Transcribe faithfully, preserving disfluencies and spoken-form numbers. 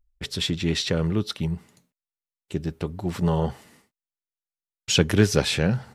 co się dzieje z ciałem ludzkim, kiedy to gówno przegryza się